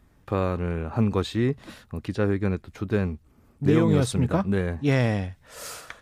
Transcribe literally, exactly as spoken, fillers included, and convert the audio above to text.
비판을 한 것이 기자회견의 또 주된 내용이었습니다. 내용이었습니까? 네. 예.